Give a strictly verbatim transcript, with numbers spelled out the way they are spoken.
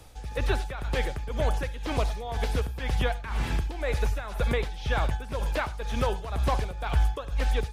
It just got bigger. It won't take you too much longer to figure out who made the sounds that make you shout. There's no doubt that you know what I'm talking about. But if you